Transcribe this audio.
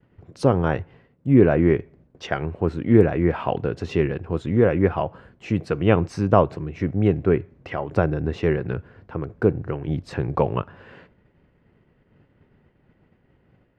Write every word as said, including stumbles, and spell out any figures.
障碍越来越强，或是越来越好的这些人，或是越来越好去怎么样知道怎么去面对挑战的那些人呢，他们更容易成功啊。